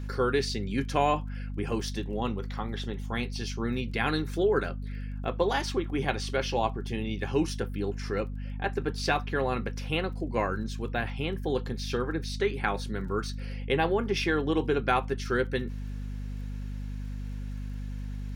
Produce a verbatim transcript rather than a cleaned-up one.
Curtis in Utah. We hosted one with Congressman Francis Rooney down in Florida. Uh, but last week we had a special opportunity to host a field trip at the South Carolina Botanical Gardens with a handful of conservative State House members, and I wanted to share a little bit about the trip and